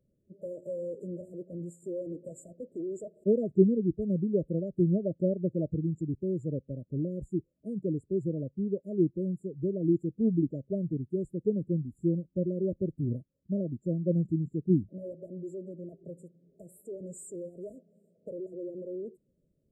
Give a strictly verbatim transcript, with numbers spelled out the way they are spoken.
in gravi condizioni, cassate chiuse. Ora il comune di Pennabillo ha trovato un nuovo accordo con la provincia di Pesaro per accollarsi anche le spese relative alle utenze della luce pubblica, quanto richiesto come condizione per la riapertura. Ma la vicenda non finisce qui. Noi abbiamo bisogno di una progettazione seria per il lago di Amrei.